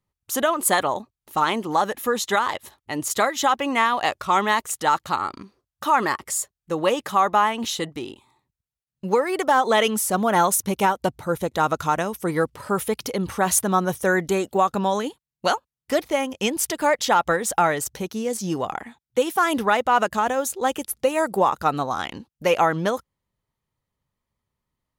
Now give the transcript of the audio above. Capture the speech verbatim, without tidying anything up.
So don't settle. Find love at first drive and start shopping now at CarMax dot com. CarMax, the way car buying should be. Worried about letting someone else pick out the perfect avocado for your perfect impress-them-on-the-third-date guacamole? Well, good thing Instacart shoppers are as picky as you are. They find ripe avocados like it's their guac on the line. They are milk